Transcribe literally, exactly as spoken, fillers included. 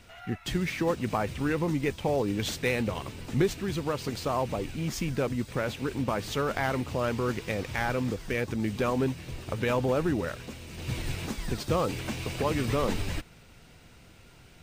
You're too short, you buy three of them, you get tall, you just stand on them. Mysteries of Wrestling Solved by E C W Press, written by Sir Adam Kleinberg and Adam the Phantom Newdelman, available everywhere. It's done. The plug is done.